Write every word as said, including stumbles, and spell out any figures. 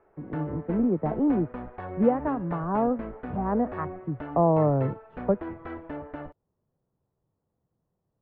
En, en familie, der egentlig virker meget kerneagtig og tryg.